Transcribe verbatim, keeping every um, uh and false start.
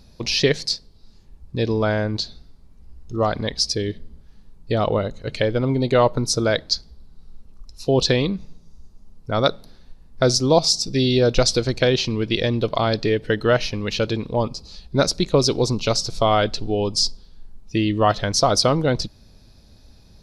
hold shift, and it'll land right next to the artwork. Okay, then I'm going to go up and select fourteen. Now that has lost the uh, justification with the end of idea progression, which I didn't want, and that's because it wasn't justified towards the right hand side. So I'm going to